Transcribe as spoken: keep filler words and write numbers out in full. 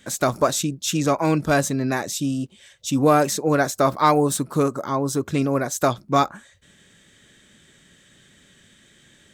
stuff, but she she's her own person in that she she works, all that stuff. I also cook, I also clean, all that stuff. But